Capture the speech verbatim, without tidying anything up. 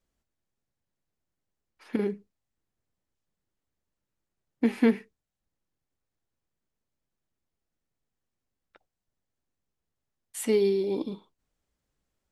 Mm. Ujú. Sí.